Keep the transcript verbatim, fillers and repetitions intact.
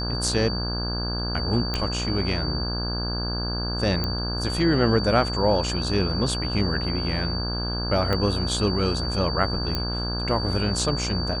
It said, "I won't touch you again." Then, as if he remembered that after all she was ill and must be humoured, he began, while her bosom still rose and fell rapidly, to talk with an assumption that